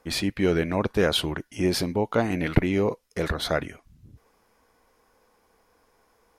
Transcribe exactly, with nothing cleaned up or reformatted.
municipio de norte a sur y desemboca en el río El Rosario.